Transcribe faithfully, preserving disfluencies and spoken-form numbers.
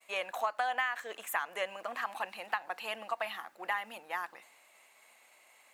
เย็นควอเตอร์หน้าคืออีกสามเดือนมึงต้องทำคอนเทนต์ต่างประเทศมึงก็ไปหากูได้ไม่เห็นยากเลย